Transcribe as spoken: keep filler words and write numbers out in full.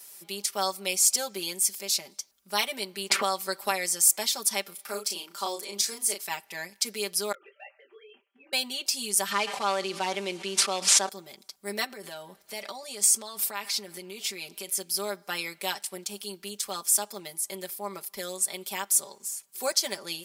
B twelve may still be insufficient. Vitamin B twelve requires a special type of protein called intrinsic factor to be absorbed effectively. You may need to use a high-quality vitamin B twelve supplement. Remember, though, that only a small fraction of the nutrient gets absorbed by your gut when taking B twelve supplements in the form of pills and capsules. Fortunately,